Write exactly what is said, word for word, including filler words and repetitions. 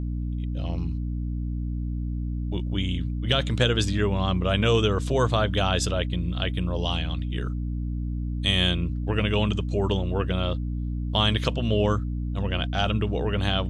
um, we we got competitive as the year went on, but I know there are four or five guys that I can I can rely on here, and we're gonna go into the portal and we're gonna find a couple more, and we're gonna add them to what we're gonna have